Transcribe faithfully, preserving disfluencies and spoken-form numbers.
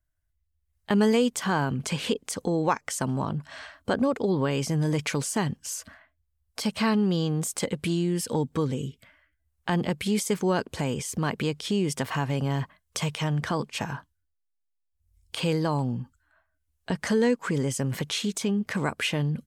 A Malay term to hit or whack someone, but not always in the literal sense. Tekan means to abuse or bully. An abusive workplace might be accused of having a tekan culture. Kelong, a colloquialism for cheating, corruption,